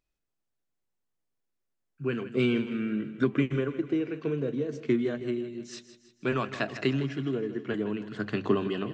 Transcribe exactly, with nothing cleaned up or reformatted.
Bueno, em, lo primero que te recomendaría es que viajes, bueno, acá es que hay muchos lugares de playa bonitos acá en Colombia, ¿no?